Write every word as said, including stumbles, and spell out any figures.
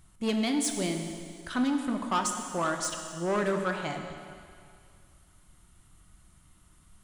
The immense wind, coming from across the forest, roared overhead.